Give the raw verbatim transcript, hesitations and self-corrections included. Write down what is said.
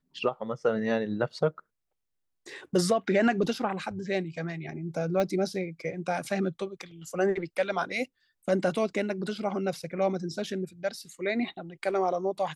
تشرحه مثلا يعني لنفسك. بالظبط، كأنك بتشرح لحد ثاني كمان. يعني انت دلوقتي ماسك، انت فاهم التوبيك الفلاني بيتكلم عن ايه، فانت هتقعد كأنك بتشرحه لنفسك، اللي هو ما تنساش ان في الدرس الفلاني احنا بنتكلم على نقطة واحد